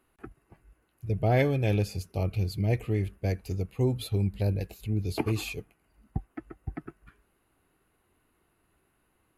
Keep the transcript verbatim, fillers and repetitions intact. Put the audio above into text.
The bioanalysis dot has microwaved back to the probe's home planet through the spaceship.